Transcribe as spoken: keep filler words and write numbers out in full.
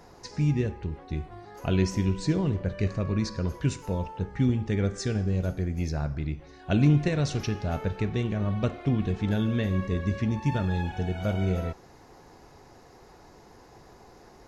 Sfide a tutti, alle istituzioni perché favoriscano più sport, più integrazione vera per i disabili, all'intera società perché vengano abbattute finalmente e definitivamente le barriere